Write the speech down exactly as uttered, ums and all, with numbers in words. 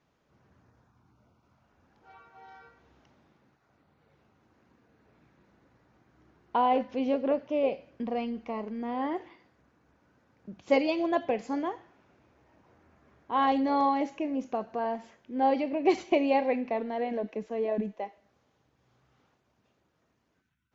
Ay, pues yo creo que reencarnar sería en una persona. Ay, no, es que mis papás. No, yo creo que sería reencarnar en lo que soy ahorita.